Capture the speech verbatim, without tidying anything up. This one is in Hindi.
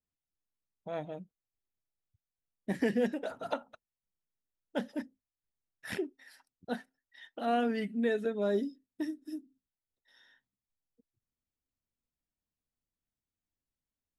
हाँ हाँ। हाँ वीकनेस है भाई।